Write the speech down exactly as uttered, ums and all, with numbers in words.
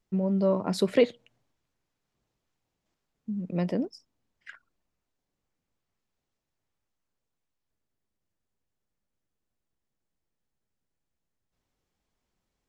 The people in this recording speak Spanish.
mundo a sufrir. ¿Me entiendes?